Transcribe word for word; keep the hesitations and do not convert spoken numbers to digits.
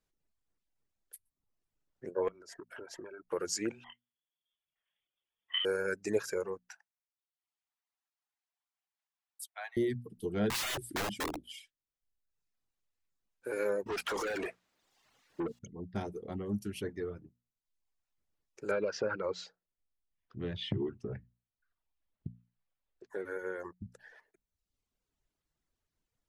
اللي هو الاسم- الرسمية للبرازيل. آه، اديني اختيارات. اسباني، برتغالي، فرنش، وانجلش. آه، برتغالي. انا قلت هت- انا قلت مش هتجيبها دي. لا لا، سهلة أصلا. ماشي، قول طيب. آه،